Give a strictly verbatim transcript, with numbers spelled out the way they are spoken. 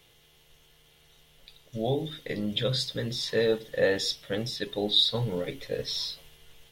Wolf and Justman served as principal songwriters.